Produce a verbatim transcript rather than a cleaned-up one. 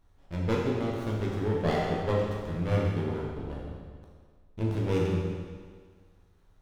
and Betty not simply to go back, but to nurse the world alone, intimating